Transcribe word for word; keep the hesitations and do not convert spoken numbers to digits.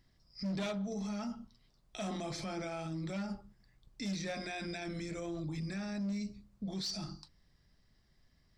ndaguha amafaranga ijana na mirongo inani gusa.